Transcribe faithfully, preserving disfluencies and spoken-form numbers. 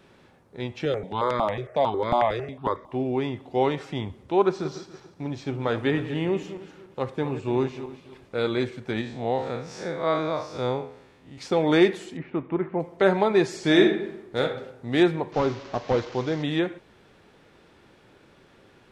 em Tianguá, em Tauá, em Iguatu, em Icó, enfim, todos esses municípios mais verdinhos, nós temos hoje é, leitos de U T I, é, é, é, que são leitos e estruturas que vão permanecer, né, mesmo após, após pandemia.